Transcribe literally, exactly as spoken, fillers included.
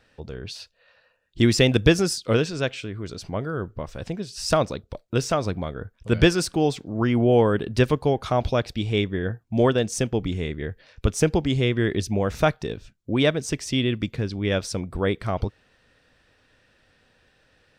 holders. He was saying the business, or this is actually, who is this, Munger or Buffett? I think this sounds like, this sounds like Munger. The okay. business schools reward difficult, complex behavior more than simple behavior, but simple behavior is more effective. We haven't succeeded because we have some great complex